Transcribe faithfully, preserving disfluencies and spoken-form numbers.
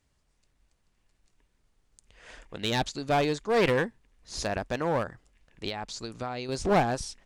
When the absolute value is greater, set up an OR. The absolute value is less,